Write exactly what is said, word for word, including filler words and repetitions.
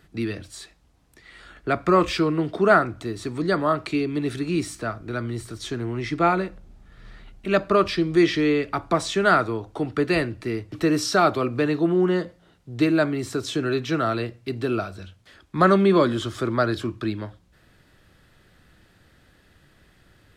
diverse. L'approccio noncurante, se vogliamo anche menefreghista, dell'amministrazione municipale e l'approccio invece appassionato, competente, interessato al bene comune dell'amministrazione regionale e dell'A T E R. Ma non mi voglio soffermare sul primo.